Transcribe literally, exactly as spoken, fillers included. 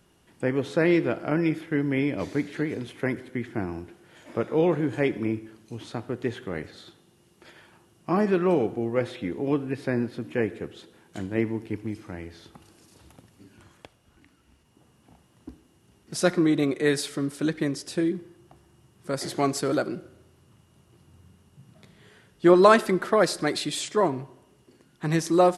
They will say that only through me are victory and strength to be found, but all who hate me will suffer disgrace. I, the Lord, will rescue all the descendants of Jacob, and they will give me praise. The second reading is from Philippians two, verses one to eleven. Your life in Christ makes you strong, and his love